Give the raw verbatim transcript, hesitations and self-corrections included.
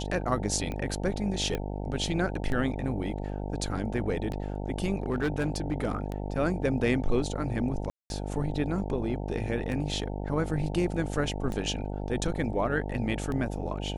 at Augustine, expecting the ship, but she not appearing in a week, the time they waited, the king ordered them to be gone, telling them they imposed on him with violence, for he did not believe they had any ship. However, he gave them fresh provision. They took in water and made for Methelage,